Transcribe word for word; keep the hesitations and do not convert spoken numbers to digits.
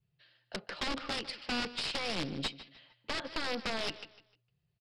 A concrete for change. That sounds like